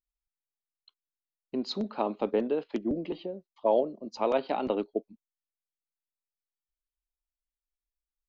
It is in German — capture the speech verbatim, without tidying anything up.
Hinzu kamen Verbände für Jugendliche, Frauen und zahlreiche andere Gruppen.